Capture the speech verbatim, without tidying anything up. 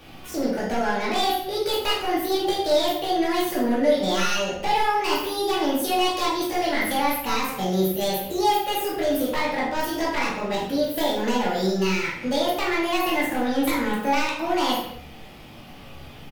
cinco. Todo a una vez y que está consciente que este no es su mundo ideal, pero aún así ella menciona que ha visto demasiadas caras felices y este es su principal propósito para convertirse en una heroína. De esta manera se nos comienza a mostrar una